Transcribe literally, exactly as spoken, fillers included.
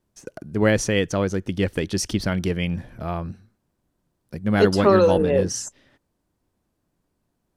the way I say it, it's always like the gift that just keeps on giving. Um, like no matter it what totally your involvement is. is.